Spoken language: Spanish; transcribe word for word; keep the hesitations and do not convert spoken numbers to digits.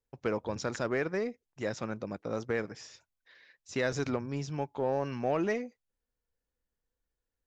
pero con salsa verde, ya son entomatadas verdes. Si haces lo mismo con mole,